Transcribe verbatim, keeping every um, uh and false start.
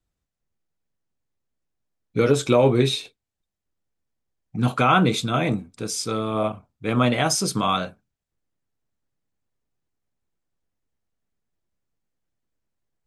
Ja, das glaube ich. Noch gar nicht, nein. Das äh, wäre mein erstes Mal.